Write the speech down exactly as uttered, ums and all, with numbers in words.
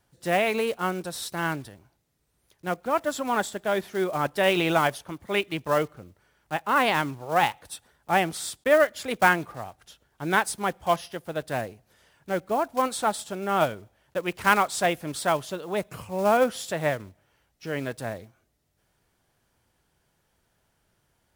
daily understanding. Now, God doesn't want us to go through our daily lives completely broken. Like, I am wrecked. I am spiritually bankrupt. And that's my posture for the day. No, God wants us to know that we cannot save himself, so that we're close to him during the day.